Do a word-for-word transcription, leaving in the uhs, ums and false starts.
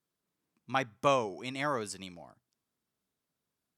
my bow and arrows anymore.